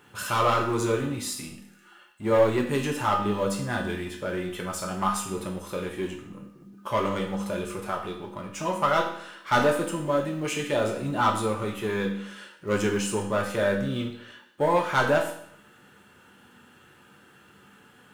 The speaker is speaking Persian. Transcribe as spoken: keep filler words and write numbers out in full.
خبرگزاری نیستین یا یه پیج تبلیغاتی ندارید برای اینکه مثلا محصولات مختلف یا کالاهای مختلف رو تبلیغ بکنید. شما فقط هدفتون باید این باشه که از این ابزارهایی که راجبش صحبت کردیم با هدف